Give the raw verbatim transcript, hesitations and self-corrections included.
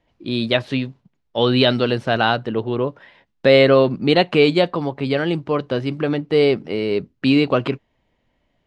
y ya estoy odiando la ensalada, te lo juro. Pero mira que ella como que ya no le importa, simplemente eh, pide cualquier